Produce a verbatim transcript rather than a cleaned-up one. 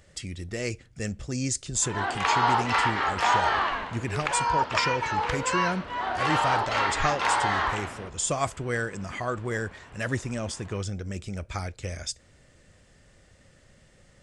to you today, then please consider contributing to our show. You can help support the show through Patreon. Every five dollars helps to pay for the software and the hardware and everything else that goes into making a podcast.